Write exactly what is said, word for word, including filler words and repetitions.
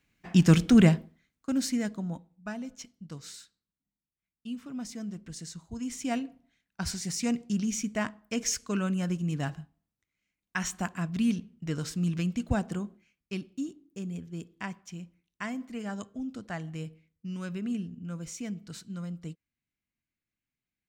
y tortura, conocida como Valech dos. Información del proceso judicial, asociación ilícita ex Colonia Dignidad. Hasta abril de dos mil veinticuatro, el I N D H ha entregado un total de nueve mil novecientos noventa y cuatro